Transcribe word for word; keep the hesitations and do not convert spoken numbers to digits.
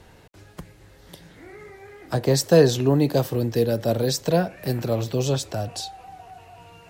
Aquesta és l'única frontera terrestre entre els dos estats.